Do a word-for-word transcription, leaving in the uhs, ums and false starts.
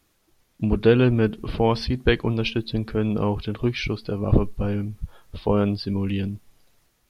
Modelle mit Force-Feedback-Unterstützung können auch den Rückstoß der Waffe beim Feuern simulieren.